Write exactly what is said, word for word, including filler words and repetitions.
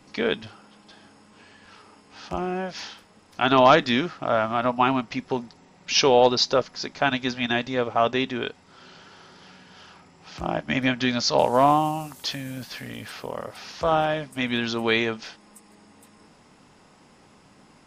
Good. Five. I know I do. Um, I don't mind when people show all this stuff because it kind of gives me an idea of how they do it. Five. Maybe I'm doing this all wrong. Two, three, four, five. Maybe there's a way of